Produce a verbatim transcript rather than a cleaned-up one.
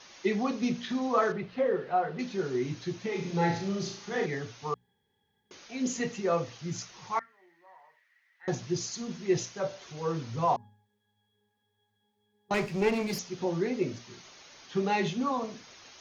it would be too arbitrary, arbitrary to take Majnun's prayer for the intensity of his carnal love as the Sufi step toward God. Like many mystical readings do. To Majnun,